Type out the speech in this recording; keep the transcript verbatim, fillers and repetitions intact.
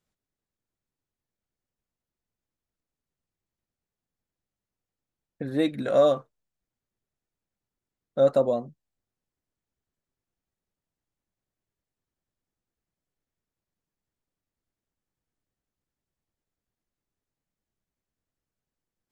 الرجل، اه. اه طبعا.